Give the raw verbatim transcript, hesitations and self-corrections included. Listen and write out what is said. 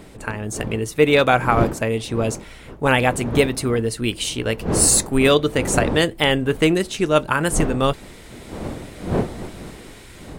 time and sent me this video about how excited she was when I got to give it to her this week. She like squealed with excitement, and the thing that she loved honestly the most